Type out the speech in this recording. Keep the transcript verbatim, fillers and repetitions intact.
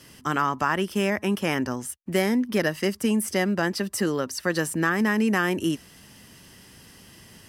on all body care and candles. Then get a fifteen stem bunch of tulips for just nine ninety-nine each.